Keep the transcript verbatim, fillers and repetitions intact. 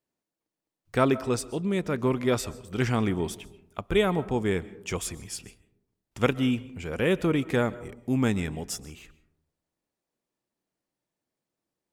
Kalikles odmieta Gorgiasovu zdržanlivosť a priamo povie, čo si myslí. Tvrdí, že rétorika je umenie mocných.